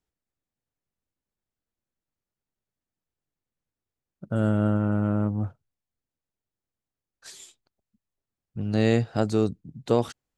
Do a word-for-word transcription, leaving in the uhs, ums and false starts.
Ähm, nee, also doch.